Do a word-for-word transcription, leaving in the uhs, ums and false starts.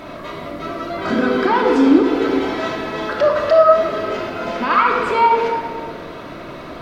Крокодил? Кто-кто? Катя.